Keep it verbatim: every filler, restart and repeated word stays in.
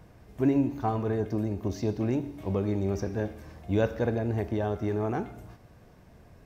ඉක්මනින් කාමරය තුලින් කුසිය තුලින් ඔබගේ නිවසට ඉවත් කරගන්න හැකියාව තියෙනවා නම්